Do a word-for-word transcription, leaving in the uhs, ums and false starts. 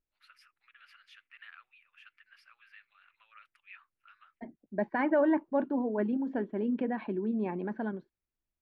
ومسلسل كوميدي مثلا شدنا قوي او شد الناس قوي زي ما ما وراء الطبيعه، فاهمه؟ بس عايزه اقول لك برضه هو ليه مسلسلين كده حلوين، يعني مثلا